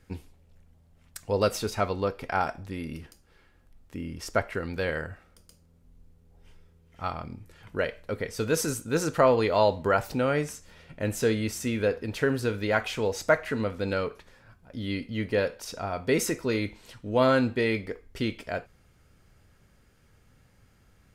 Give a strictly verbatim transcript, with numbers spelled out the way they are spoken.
Well, let's just have a look at the the spectrum there. Um, right. Okay. So this is this is probably all breath noise, and so you see that in terms of the actual spectrum of the note, you you get uh, basically one big peak at